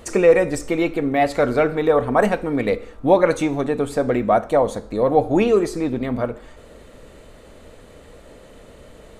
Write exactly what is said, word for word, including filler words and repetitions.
Risk ले रहे हैं जिसके लिए कि मैच का रिजल्ट मिले और हमारे हक में मिले, वो अगर अचीव हो जाए तो उससे बड़ी बात क्या हो सकती है। और वो हुई और इसलिए दुनिया भर